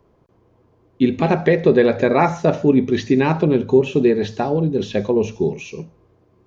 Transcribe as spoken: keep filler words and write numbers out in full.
Il parapetto della terrazza fu ripristinato nel corso dei restauri del secolo scorso.